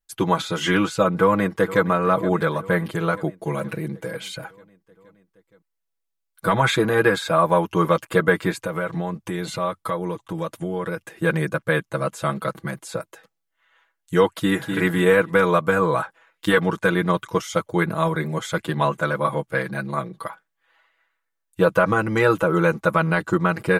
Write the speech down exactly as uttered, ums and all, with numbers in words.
Istumassa Jules Sandonin tekemällä uudella penkillä kukkulan rinteessä. Kamashin edessä avautuivat Quebecistä Vermontiin saakka ulottuvat vuoret ja niitä peittävät sankat metsät. Joki Rivière Bella Bella kiemurteli notkossa kuin auringossa kimalteleva hopeinen lanka. Ja tämän mieltä ylentävän näkymän keskellä